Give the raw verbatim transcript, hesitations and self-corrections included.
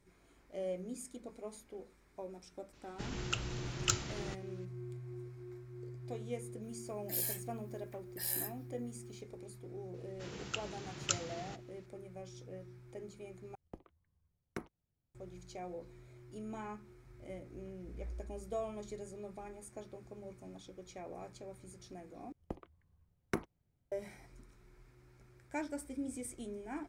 E, miski po prostu, o na przykład ta, e, to jest misą tak zwaną terapeutyczną. Te miski się po prostu u, y, układa na ciele, y, ponieważ y, ten dźwięk ma, wchodzi w ciało i ma y, y, jak taką zdolność rezonowania z każdą komórką naszego ciała, ciała fizycznego. Y, każda z tych mis jest inna